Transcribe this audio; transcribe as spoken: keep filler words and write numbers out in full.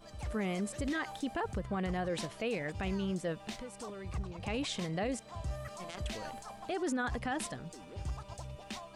Friends did not keep up with one another's affairs by means of epistolary communication in those days. It was not the custom.